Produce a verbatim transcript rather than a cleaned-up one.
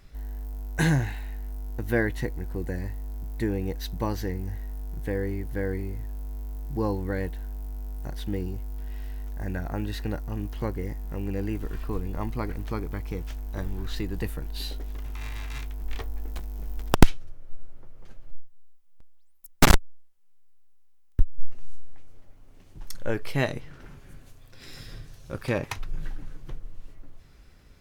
very technical there, doing its buzzing, very, very well read. That's me. And uh, I'm just going to unplug it. I'm going to leave it recording, unplug it and plug it back in, and we'll see the difference. Okay. Okay.